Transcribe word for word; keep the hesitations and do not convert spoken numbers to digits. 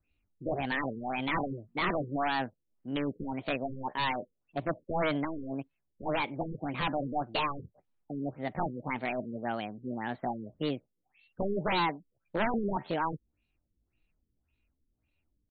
get him out of there. And that was, that was more of me trying to figure out, alright, if it's four to nine, we got Jennifer and Hubbard both down, and this is a perfect time for Aiden to go in, you know, so he's, he's, uh, warming up to us.